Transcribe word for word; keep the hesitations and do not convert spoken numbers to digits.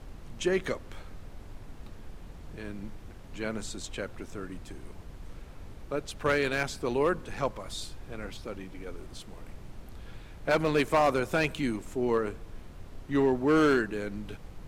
Jacob in Genesis chapter thirty-two. Let's pray and ask the Lord to help us in our study together this morning. Heavenly Father, thank you for your word and